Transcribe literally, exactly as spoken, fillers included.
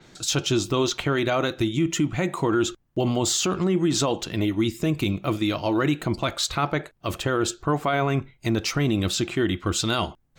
such as those carried out at the YouTube headquarters, will most certainly result in a rethinking of the already complex topic of terrorist profiling and the training of security personnel.